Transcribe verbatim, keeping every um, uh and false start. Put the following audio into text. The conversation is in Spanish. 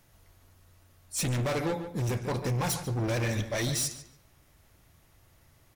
Sin embargo, el deporte más popular en el país